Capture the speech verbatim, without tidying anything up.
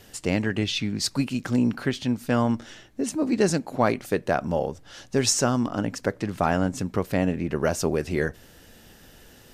Standard issue, squeaky clean Christian film, this movie doesn't quite fit that mold. There's some unexpected violence and profanity to wrestle with here.